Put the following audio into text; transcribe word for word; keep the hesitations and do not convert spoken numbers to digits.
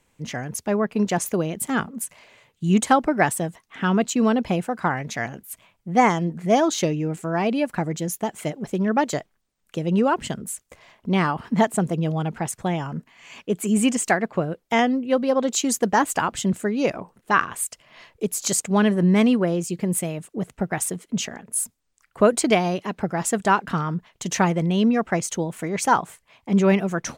insurance by working just the way it sounds. You tell Progressive how much you want to pay for car insurance. Then they'll show you a variety of coverages that fit within your budget, giving you options. Now, that's something you'll want to press play on. It's easy to start a quote, and you'll be able to choose the best option for you fast. It's just one of the many ways you can save with Progressive Insurance. Quote today at progressive dot com to try the Name Your Price tool for yourself and join over